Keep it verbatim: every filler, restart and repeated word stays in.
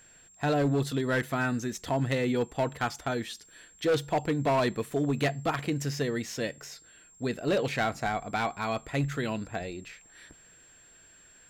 Hello Waterloo Road fans, it's Tom here, your podcast host, just popping by before we get back into Series six with a little shout out about our Patreon page.